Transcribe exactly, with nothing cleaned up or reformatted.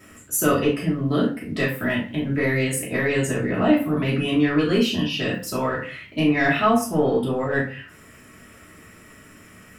So it can look different in various areas of your life, or maybe in your relationships or in your household or